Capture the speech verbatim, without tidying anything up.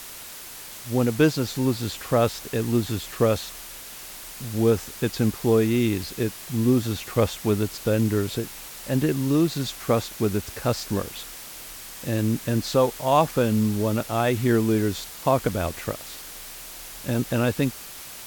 when a business loses trust, it loses trust with its employees, it loses trust with its vendors, it, and it loses trust with its customers. And and so often when I hear leaders talk about trust, and, and I think